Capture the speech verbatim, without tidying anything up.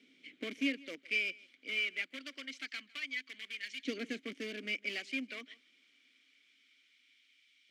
Por cierto, que eh, de acuerdo con esta campaña, como bien has dicho, gracias por cederme el asiento,